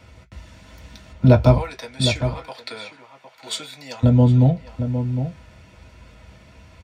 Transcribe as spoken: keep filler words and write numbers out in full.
La parole est à Monsieur le rapporteur, pour soutenir l'amendement, l'amendement